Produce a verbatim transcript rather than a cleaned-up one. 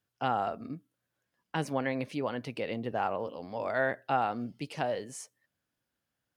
Um, I was wondering if you wanted to get into that a little more, um, because